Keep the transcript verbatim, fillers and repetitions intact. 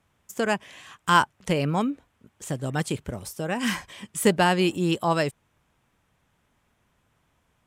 prostora, a temom sa domaćih prostora se bavi i ovaj